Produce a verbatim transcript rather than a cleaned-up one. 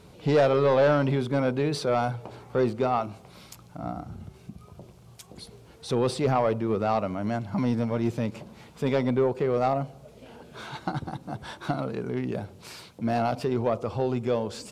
he had a little errand he was going to do, so I praise God. Uh, so we'll see how I do without him. Amen. How many? What do you think? Think I can do okay without him? Hallelujah. Man, I tell you what, the Holy Ghost,